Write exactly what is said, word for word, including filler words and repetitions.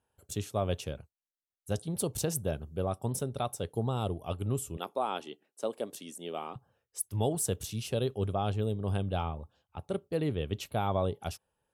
přišla večer. Zatímco přes den byla koncentrace komárů a gnusu na pláži celkem příznivá, s tmou se příšery odvážily mnohem dál a trpělivě vyčkávali, až